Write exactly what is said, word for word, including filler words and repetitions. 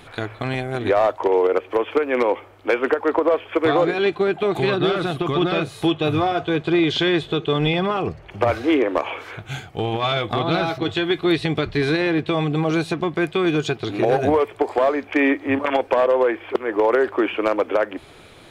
Kako nije veliko? Jako je rasprostranjeno. Ne znam kako je kod vas u Crnoj Gori. A veliko je to hiljadu osamsto puta dva, to je tri hiljade šesto, to nije malo. Pa nije malo. A onda ako će biti koji simpatizeri, to može se popeti to i do četiri hiljade. Mogu vas pohvaliti, imamo parova iz Crne Gore koji su nama dragi